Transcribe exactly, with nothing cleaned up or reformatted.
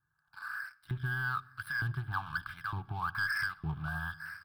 其实虽然之前我们提到过，这是我们